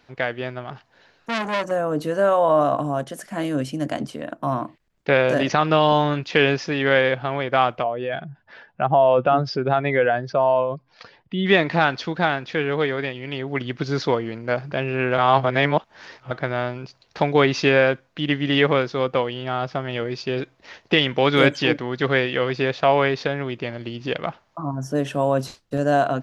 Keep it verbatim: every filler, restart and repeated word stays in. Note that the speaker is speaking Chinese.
改编的嘛。对对对，我觉得我哦这次看又有新的感觉，嗯，对，李对，沧东确实是一位很伟大的导演。然后当时他那个《燃烧》，第一遍看初看确实会有点云里雾里、不知所云的，但是然后那么可能通过一些哔哩哔哩或者说抖音啊上面有一些电影博主的解解读，就会有一些稍微深入一点的理解吧。啊，所以说我觉得呃